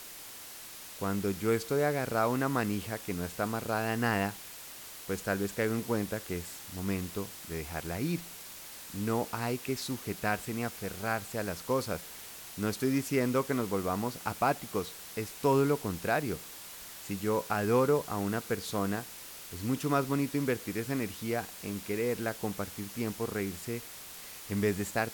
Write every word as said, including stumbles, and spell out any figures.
Cuando yo estoy agarrado a una manija que no está amarrada a nada, pues tal vez caigo en cuenta que es momento de dejarla ir. No hay que sujetarse ni aferrarse a las cosas. No estoy diciendo que nos volvamos apáticos, es todo lo contrario. Si yo adoro a una persona, es mucho más bonito invertir esa energía en quererla, compartir tiempo, reírse, en vez de estar